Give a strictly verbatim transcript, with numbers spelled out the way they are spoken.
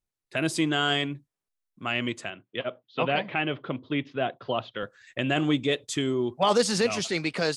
Tennessee nine, Miami ten. Yep. So okay. that kind of completes that cluster. And then we get to. Well, this is interesting uh, because